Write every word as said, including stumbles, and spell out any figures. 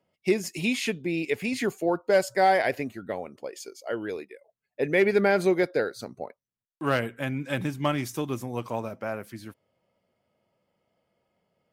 his he should be, if he's your fourth best guy, I think you're going places. I really do. And maybe the Mavs will get there at some point. Right. And and his money still doesn't look all that bad if he's your